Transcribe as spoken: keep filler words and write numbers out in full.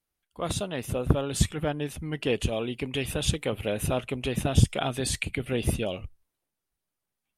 Gwasanaethodd fel ysgrifennydd mygedol i Gymdeithas y Gyfraith a'r Gymdeithas Addysg Gyfreithiol.